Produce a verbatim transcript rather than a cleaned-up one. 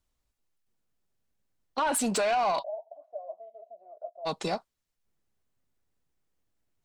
아, 진짜요? 어, 혹시 어디 계신지 어때요?